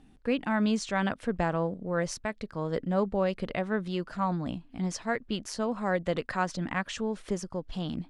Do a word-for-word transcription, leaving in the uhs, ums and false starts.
Great armies drawn up for battle were a spectacle that no boy could ever view calmly, and his heart beat so hard that it caused him actual physical pain.